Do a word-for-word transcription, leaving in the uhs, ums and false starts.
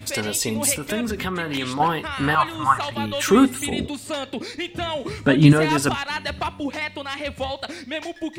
in a sense. The things that come out of your mind, mouth might be truthful, but you know there's a